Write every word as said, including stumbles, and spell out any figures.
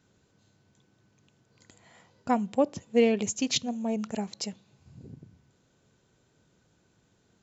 компот в реалистичном майнкрафте